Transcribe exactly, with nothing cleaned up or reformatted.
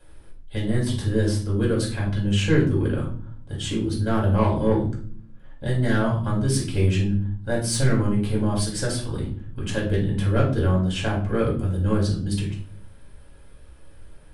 In answer to this, the widow's captain assured the widow that she was not at all old, and now, on this occasion, that ceremony came off successfully, which had been interrupted on the Shap road by the noise of Mister